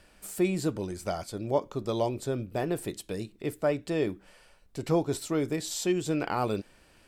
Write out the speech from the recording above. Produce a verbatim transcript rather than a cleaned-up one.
feasible is that, and what could the long-term benefits be if they do? To talk us through this, Susan Allen.